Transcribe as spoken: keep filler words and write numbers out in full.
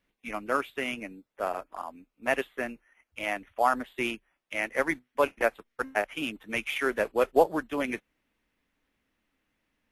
you know, nursing and uh, um, medicine and pharmacy and everybody that's a part of that team to make sure that what, what we're doing is